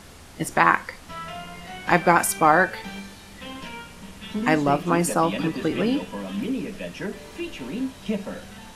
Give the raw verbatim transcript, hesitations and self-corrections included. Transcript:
is back. I've got Spark. I love myself completely. For a mini adventure featuring Kipper.